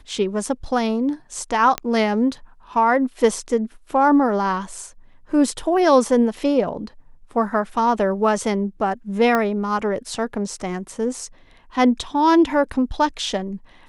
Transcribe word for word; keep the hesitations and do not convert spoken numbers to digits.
She was a plain, stout-limbed, hard-fisted farmer lass, whose toils in the field, for her father was in but very moderate circumstances, had tanned her complexion